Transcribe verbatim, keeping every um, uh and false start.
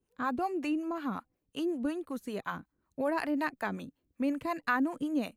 ᱟᱫᱚᱢ ᱫᱤᱱ ᱢᱟᱦᱟᱸ ᱤᱧ ᱵᱟᱹᱧ ᱠᱩᱥᱤᱭᱟᱜᱼᱟ ᱚᱲᱟᱜ ᱨᱮᱱᱟᱜ ᱠᱟᱹᱢᱤ, ᱢᱮᱱᱠᱷᱟᱱ ᱟᱱᱩ ᱤᱧᱮ